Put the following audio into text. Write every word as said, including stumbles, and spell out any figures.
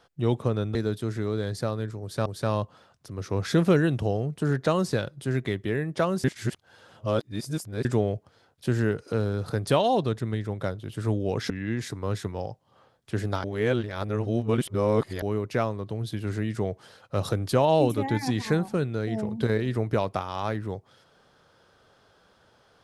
有可能类的就是有点像那种像像怎么说身份认同，就是彰显，就是给别人彰显呃这种就是呃很骄傲的这么一种感觉，就是我属于什么什么。就是拿我也俩的我有这样的东西，就是一种呃很骄傲的对自己身份的一种对一种表达，一种